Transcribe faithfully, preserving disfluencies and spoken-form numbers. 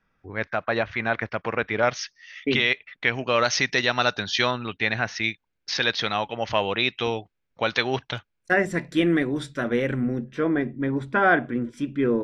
una etapa ya final que está por retirarse. Sí. ¿Qué, qué jugador así te llama la atención? ¿Lo tienes así seleccionado como favorito? ¿Cuál te gusta? ¿Sabes a quién me gusta ver mucho? Me, me gustaba al principio